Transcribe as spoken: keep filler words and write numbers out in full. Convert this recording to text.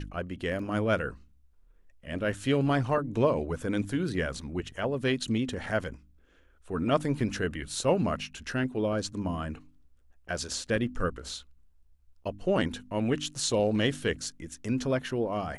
I began my letter, and I feel my heart glow with an enthusiasm which elevates me to heaven, for nothing contributes so much to tranquilize the mind as a steady purpose, a point on which the soul may fix its intellectual eye.